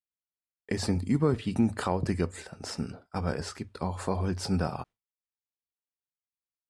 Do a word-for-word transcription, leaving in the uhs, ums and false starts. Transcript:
Es sind überwiegend krautige Pflanzen, aber es gibt auch verholzende Arten.